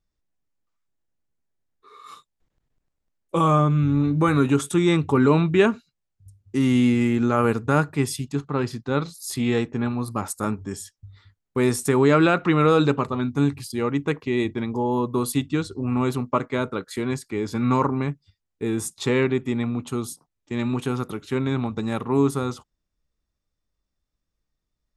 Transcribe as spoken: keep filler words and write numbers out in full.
Am, bueno, yo estoy en Colombia y la verdad que sitios para visitar, sí, ahí tenemos bastantes. Pues te voy a hablar primero del departamento en el que estoy ahorita, que tengo dos sitios. Uno es un parque de atracciones que es enorme, es chévere, tiene muchos, tiene muchas atracciones, montañas rusas,